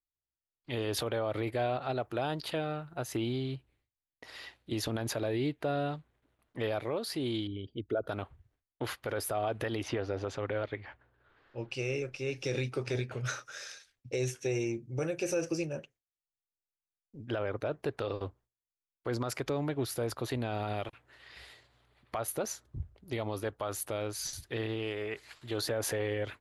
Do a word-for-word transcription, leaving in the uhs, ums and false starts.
Eh, sobre barriga a la plancha, así. Hizo una ensaladita, eh, arroz y, y plátano. Uf, pero estaba deliciosa esa sobre barriga. Ok, ok, qué rico, qué rico. Este, bueno, ¿qué sabes cocinar? La verdad, de todo. Pues más que todo me gusta es cocinar pastas. Digamos de pastas, eh, yo sé hacer